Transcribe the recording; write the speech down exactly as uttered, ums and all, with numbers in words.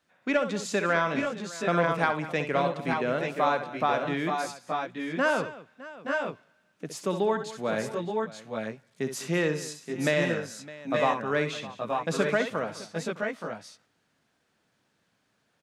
We don't just sit around and come up with how we think it ought to be done. Five, five dudes. Five dudes. No, no. It's the Lord's way. It's the Lord's way. It's His manner of operation. And so pray for us. And so pray for us.